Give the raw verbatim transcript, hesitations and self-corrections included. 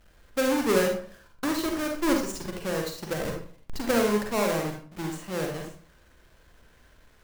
Olivia, I shall have horses to the carriage today, to go and call on these hares.